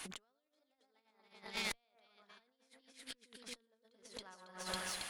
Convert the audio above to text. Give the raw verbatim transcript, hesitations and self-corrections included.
Dwellers in the land, honey, sweet, sweet, sweet, lotus flowers.